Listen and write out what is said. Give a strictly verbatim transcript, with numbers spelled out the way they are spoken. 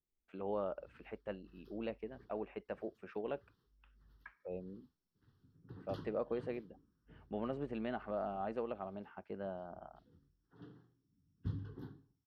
في اللي هو في الحته الاولى كده، اول حته فوق في شغلك، فاهمني؟ فبتبقى كويسه جدا. بمناسبه المنح بقى، عايز اقول لك على منحه كده.